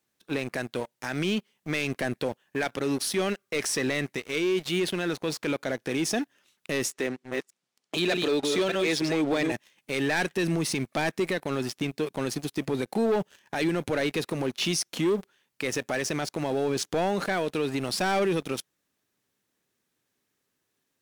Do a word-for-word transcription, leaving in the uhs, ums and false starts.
le encantó. A mí me encantó. La producción, excelente. A E G es una de las cosas que lo caracterizan. Este, y la producción es muy buena. El arte es muy simpática con los distintos, con los distintos tipos de cubo. Hay uno por ahí que es como el Cheese Cube, que se parece más como a Bob Esponja, otros dinosaurios, otros